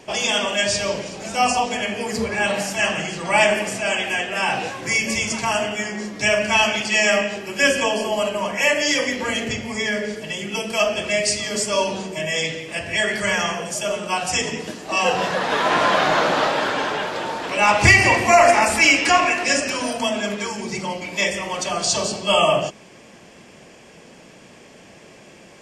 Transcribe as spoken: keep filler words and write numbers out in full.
Leon on that show. He's also been in movies with Adam Sandler. He's a writer for Saturday Night Live, B E T's Comedy View, Def Comedy Jam. The list goes on and on. Every year we bring people here, and then you look up the next year or so, and they at the Airy Crown and selling a lot of tickets. Um, but I pick him first. I see him coming. This dude, one of them dudes, he gonna be next. I want y'all to show some love.